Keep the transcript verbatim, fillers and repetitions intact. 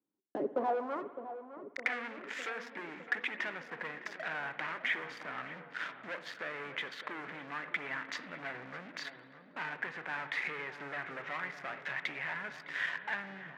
Firstly, could you tell us a bit uh, about your son, what stage at school he might be at at the moment, a bit about his level of eyesight that he has, and